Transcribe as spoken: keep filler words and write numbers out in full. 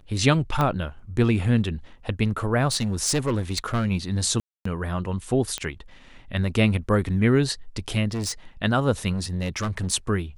His young partner, Billy Herndon, had been carousing with several of his cronies in a saloon around on fourth street, and the gang had broken mirrors, decanters, and other things in their drunken spree.